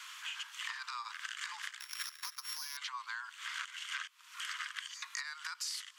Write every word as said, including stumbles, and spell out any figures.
and uh, it'll put the flange on there, and that's